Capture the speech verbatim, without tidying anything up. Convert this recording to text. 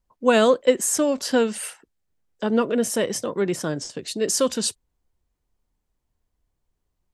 Well, it's sort of, I'm not going to say it's not really science fiction. It's sort of